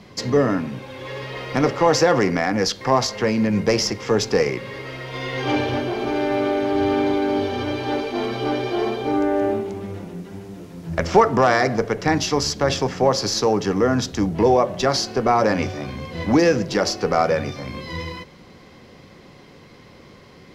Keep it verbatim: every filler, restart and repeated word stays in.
burn. And of course, every man is cross-trained in basic first aid. At Fort Bragg, the potential Special Forces soldier learns to blow up just about anything, with just about anything.